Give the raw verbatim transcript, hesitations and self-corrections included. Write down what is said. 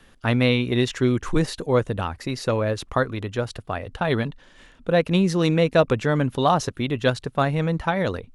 I may, it is true, twist orthodoxy so as partly to justify a tyrant, but I can easily make up a German philosophy to justify him entirely.